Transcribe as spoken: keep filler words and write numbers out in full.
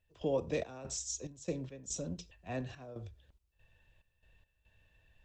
support the arts in Saint Vincent and have